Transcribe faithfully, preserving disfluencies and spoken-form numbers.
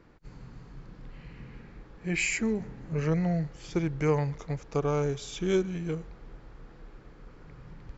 ищу жену с ребенком вторая серия